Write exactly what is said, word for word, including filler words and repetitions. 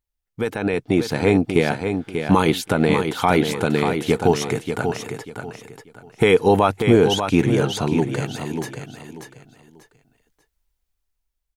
vetäneet niissä henkeä, maistaneet, haistaneet ja koskettaneet. He ovat myös kirjansa lukeneet.